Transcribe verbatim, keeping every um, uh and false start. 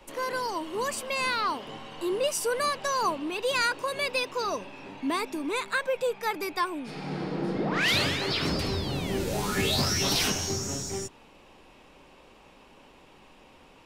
करो, होश में आओ। इम्मी सुनो तो, मेरी आँखों में देखो, मैं तुम्हें अभी ठीक कर देता हूँ।